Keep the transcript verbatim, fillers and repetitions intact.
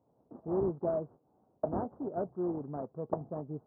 Here it is, guys. I'm actually upgraded my propane tank.